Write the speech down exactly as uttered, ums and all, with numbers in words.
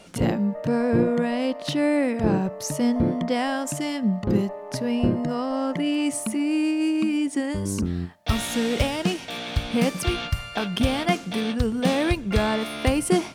Temperature ups and downs in between all these seasons. Uncertainty hits me again. I do the layering, gotta face it.